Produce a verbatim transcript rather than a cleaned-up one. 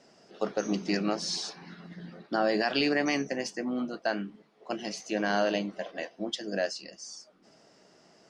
por permitirnos navegar libremente en este mundo tan congestionado de la internet. Muchas gracias.